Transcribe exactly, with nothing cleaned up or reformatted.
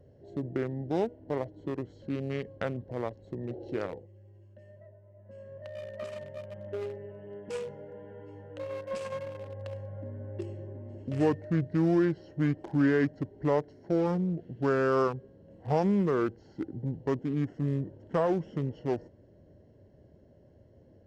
Subembo, Palazzo Rossini and Palazzo Michiel. What we do is we create a platform where hundreds, but even thousands of